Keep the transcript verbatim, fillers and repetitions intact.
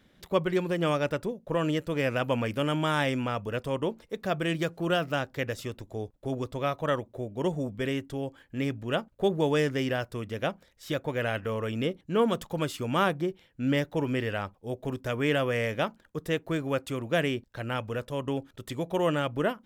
Twambĩrĩria muthenya wa gatatu kuronanie tugethamba maitho na maĩ ma mbura tondu ikambĩrĩria kura thaa kenda cia ũtukũ, koguo tugakora rũkũngũ rũhumbĩrĩtwo nĩ mbura, koguo wethe iratũ njega cia kũgera ndoro-inĩ, no matukũ macio mangĩ mekũrũmĩrĩra ũkũruta wĩra wega ũtekwĩgwatia ũrugarĩ kana mbura tondu tũtigũkorwo na mbura